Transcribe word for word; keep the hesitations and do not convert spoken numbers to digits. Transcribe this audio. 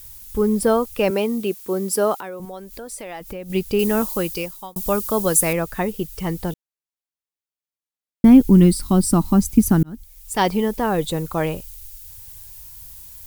পুঞ্জ, Cayman দ্বীপপুঞ্জ আৰু মণ্টচেৰাটে ব্ৰিটেইনৰ সৈতে সম্পৰ্ক বজাই ৰখাৰ সিদ্ধান্ত লয়। ঊনৈছশ ছষষ্ঠি চনত স্বাধীনতা অৰ্জন কৰে।